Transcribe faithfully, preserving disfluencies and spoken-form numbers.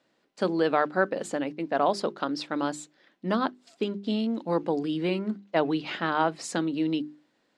to live our purpose. And I think that also comes from us not thinking or believing that we have some unique